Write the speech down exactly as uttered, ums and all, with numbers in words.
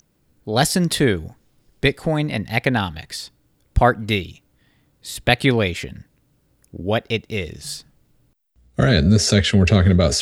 Lesson two, Bitcoin and Economics, Part D, Speculation, What It Is. All right, in this section we're talking about